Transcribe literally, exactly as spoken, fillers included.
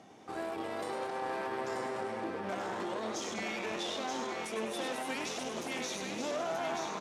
那过去的伤总在回首提醒我